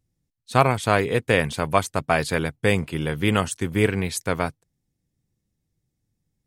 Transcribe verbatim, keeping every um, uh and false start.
Sara sai eteensä vastapäiselle penkille vinosti virnistävät